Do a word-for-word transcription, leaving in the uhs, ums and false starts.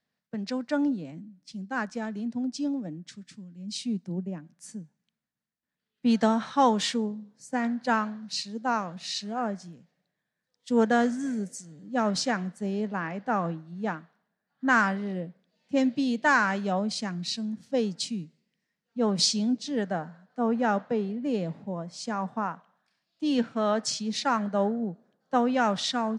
本周箴言，请大家连同经文处处连续读两次。彼得后书三章十到十二节，主的日子要像贼来到一样，那日天必大有响声废去，有形质的都要被烈火消化，地和其上的物都要烧